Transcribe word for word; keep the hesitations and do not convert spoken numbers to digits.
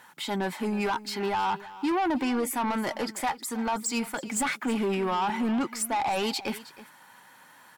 of who you actually are. You want to be with someone that accepts and loves you for exactly who you are, who looks their age. If